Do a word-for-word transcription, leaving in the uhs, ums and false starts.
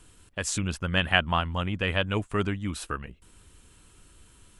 As soon as the men had my money, they had no further use for me.